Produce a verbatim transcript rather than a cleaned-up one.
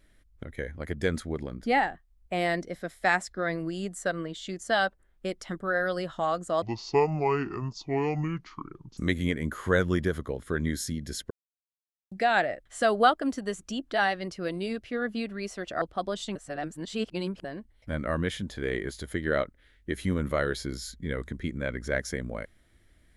Okay, like a dense woodland. Yeah. And if a fast-growing weed suddenly shoots up, it temporarily hogs all the sunlight and soil nutrients, making it incredibly difficult for a new seed to sprout. Got it. So welcome to this deep dive into a new peer-reviewed research article publishing and our mission today is to figure out if human viruses, you know, compete in that exact same way.